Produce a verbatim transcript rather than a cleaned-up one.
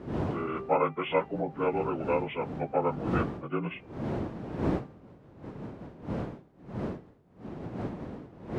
eh, para empezar como empleado regular, o sea, no pagan muy bien, ¿me entiendes?